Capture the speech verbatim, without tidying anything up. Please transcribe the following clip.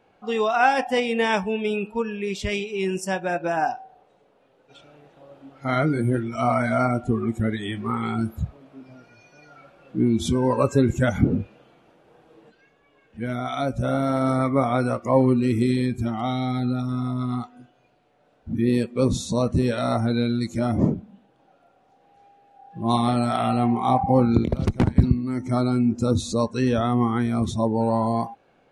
وآتيناه من كل شيء سببا. هذه الآيات الكريمات من سورة الكهف جاءتا بعد قوله تعالى في قصة أهل الكهف قال ألم أقل لك إنك لن تستطيع معي صبرا